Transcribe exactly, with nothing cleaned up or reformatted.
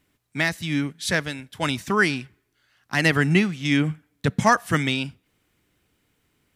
Matthew seven twenty-three, I never knew you. Depart from me,